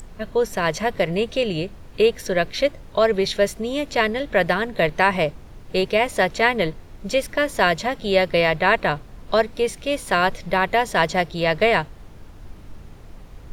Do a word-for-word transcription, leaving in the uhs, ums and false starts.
को साझा करने के लिए एक सुरक्षित और विश्वसनीय चैनल प्रदान करता है, एक ऐसा चैनल जिसका साझा किया गया डाटा और किसके साथ डाटा साझा किया गया